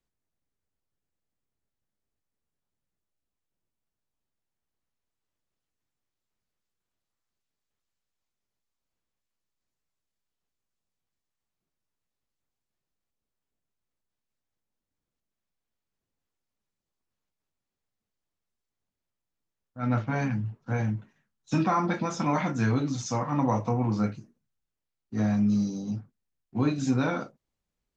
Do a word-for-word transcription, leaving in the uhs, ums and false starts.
انا فاهم فاهم. بس انت عندك مثلا واحد زي ويجز، الصراحه انا بعتبره ذكي يعني. ويجز ده